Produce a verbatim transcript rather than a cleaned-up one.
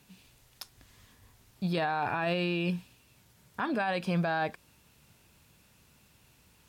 yeah, I, I'm glad I came back.